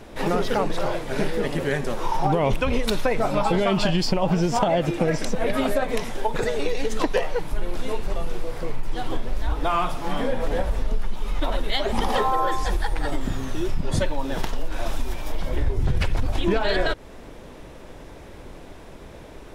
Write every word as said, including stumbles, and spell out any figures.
No, it's calm, it's calm. Hey, keep your hands up. Bro. Don't get in the face. We're going to introduce an opposite side to this. eighteen seconds. Oh, because he, he's got that. Nah. The second one now. Yeah, yeah.